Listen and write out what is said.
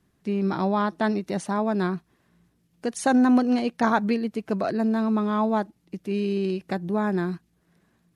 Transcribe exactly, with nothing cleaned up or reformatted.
ti maawatan iti asawa na. Kat saan naman nga ikabil iti kabalan ng mangawat iti kadwa na.